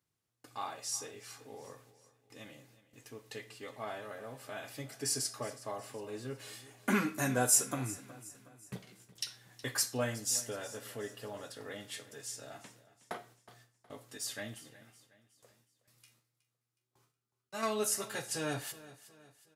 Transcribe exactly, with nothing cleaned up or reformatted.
eye safe, or I mean it will take your eye right off. I think this is quite a powerful laser, and that's um, explains the, the forty kilometer range of this uh, of this range meter. Now let's look at uh,